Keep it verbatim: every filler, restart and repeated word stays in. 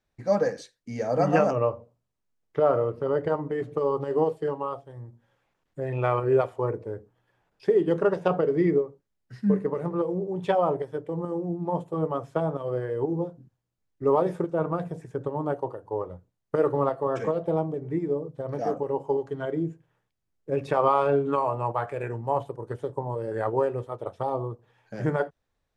Picores. Y ahora Y ya nada. no lo. Claro, se ve que han visto negocio más en, en la bebida fuerte. Sí, yo creo que se ha perdido, porque por ejemplo, un, un chaval que se tome un mosto de manzana o de uva, lo va a disfrutar más que si se toma una Coca-Cola. Pero como la Sí, Coca-Cola te la han vendido, te la han metido claro. por ojo, boca y nariz, el chaval no, no va a querer un mosto, porque eso es como de, de abuelos atrasados. Y Eh, una